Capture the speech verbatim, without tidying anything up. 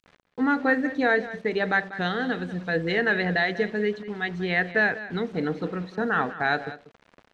Uma coisa que eu acho que seria bacana você fazer, na verdade, é fazer tipo uma dieta, não sei, não sou profissional, tá?